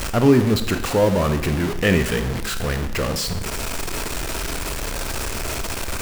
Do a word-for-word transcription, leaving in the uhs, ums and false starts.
"I believe Mister Clawbonny can do anything," exclaimed Johnson.